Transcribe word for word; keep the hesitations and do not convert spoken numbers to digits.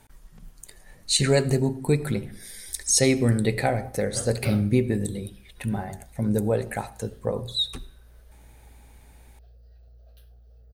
She read the book quickly, savoring the characters that came vividly to mind from the well-crafted prose.